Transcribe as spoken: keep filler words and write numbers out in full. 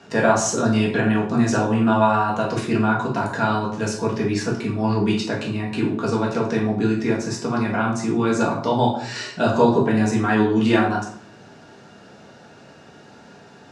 Teraz nie je pre mňa úplne zaujímavá táto firma ako taká, ale teda skôr tie výsledky môžu byť taký nejaký ukazovateľ tej mobility a cestovania v rámci ú es á a toho, koľko peňazí majú ľudia na